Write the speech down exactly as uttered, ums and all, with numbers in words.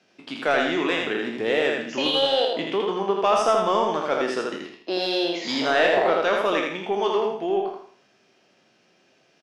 que caiu, lembra? Ele bebe, tudo. Sim. E todo mundo passa a mão na cabeça dele. Isso. E na época até eu falei que me incomodou um pouco.